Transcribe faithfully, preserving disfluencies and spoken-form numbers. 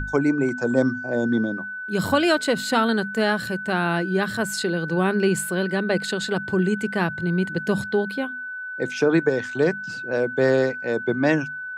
יכולים להתעלם ממנו. יכול להיות שאפשר לנתח את היחס של ארדואן לישראל גם בהקשר של הפוליטיקה הפנימית בתוך טורקיה? אפשרי בהחלט. במרץ